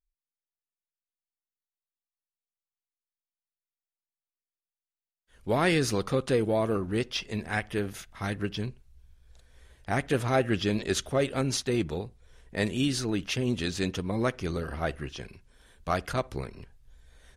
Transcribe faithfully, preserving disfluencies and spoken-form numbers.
Why is Lokote water rich in active hydrogen? Active hydrogen is quite unstable and easily changes into molecular hydrogen by coupling.